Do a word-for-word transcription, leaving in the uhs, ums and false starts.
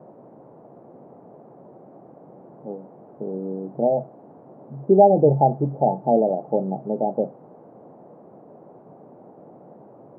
โอ้โหก็คิดว่ามันเป็นความคิดของใครหลายๆคนนะในการเปิด